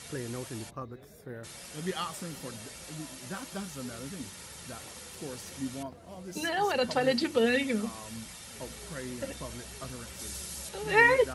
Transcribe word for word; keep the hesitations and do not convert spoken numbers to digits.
playing out in the public sphere. We'll be asking for that. That's another thing. That of course we want all this. Não, era toalha de banho. Um, of prey and public utterances.